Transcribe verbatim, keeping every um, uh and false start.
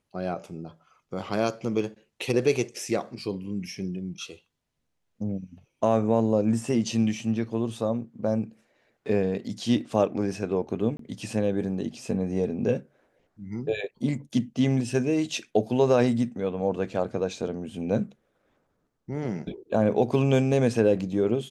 hayatında. Böyle hayatına böyle kelebek etkisi yapmış olduğunu düşündüğüm bir şey. Hmm. Abi valla lise için düşünecek olursam ben e, iki farklı lisede okudum. İki sene birinde, iki sene diğerinde. Hı hı. E, ilk gittiğim lisede hiç okula dahi gitmiyordum oradaki arkadaşlarım yüzünden. Hmm. Yani okulun önüne mesela gidiyoruz.